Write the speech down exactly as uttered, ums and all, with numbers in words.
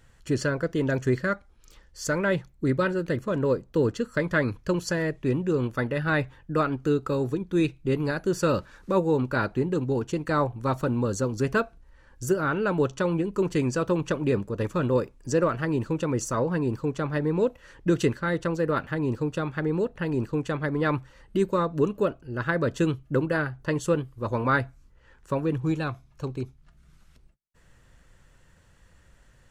Chuyển sang các tin đáng chú ý khác. Sáng nay, Ủy ban nhân dân thành phố Hà Nội tổ chức khánh thành thông xe tuyến đường vành đai hai đoạn từ cầu Vĩnh Tuy đến ngã tư Sở, bao gồm cả tuyến đường bộ trên cao và phần mở rộng dưới thấp. Dự án là một trong những công trình giao thông trọng điểm của thành phố Hà Nội giai đoạn hai nghìn không trăm mười sáu đến hai nghìn không trăm hai mươi mốt, được triển khai trong giai đoạn hai nghìn không trăm hai mươi mốt đến hai nghìn không trăm hai mươi lăm, đi qua bốn quận là Hai Bà Trưng, Đống Đa, Thanh Xuân và Hoàng Mai. Phóng viên Huy Lam thông tin.